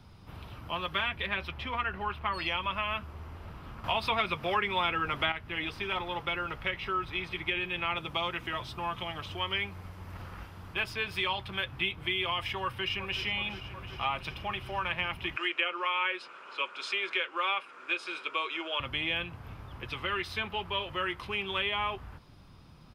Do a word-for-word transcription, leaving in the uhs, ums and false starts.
On the back, it has a two hundred horsepower Yamaha. Also has a boarding ladder in the back there. You'll see that a little better in the pictures. Easy to get in and out of the boat if you're out snorkeling or swimming. This is the ultimate deep V offshore fishing machine. Uh, it's a twenty-four and a half degree dead rise. So if the seas get rough, this is the boat you want to be in. It's a very simple boat, very clean layout.